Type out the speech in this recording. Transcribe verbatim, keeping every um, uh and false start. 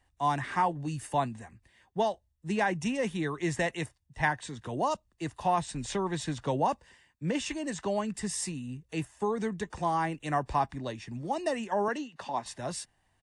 on how we fund them. Well, the idea here is that if taxes go up, if costs and services go up, Michigan is going to see a further decline in our population, one that he already cost us